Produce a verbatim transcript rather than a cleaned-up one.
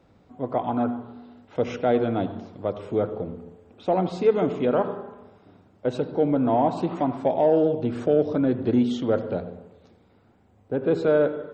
ook 'n ander verskeidenheid wat voorkom. Psalm sewe en veertig is 'n kombinasie van veral die volgende drie soorte. Dit is 'n